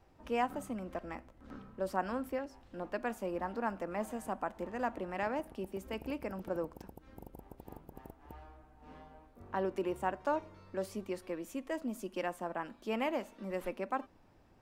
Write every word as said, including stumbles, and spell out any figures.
¿Qué haces en Internet? Los anuncios no te perseguirán durante meses a partir de la primera vez que hiciste clic en un producto. Al utilizar Tor, los sitios que visites ni siquiera sabrán quién eres ni desde qué parte.